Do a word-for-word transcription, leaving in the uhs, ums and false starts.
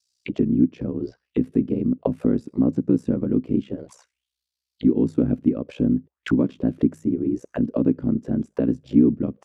Region you chose if the game offers multiple server locations. You also have the option to watch Netflix series and other content that is geo-blocked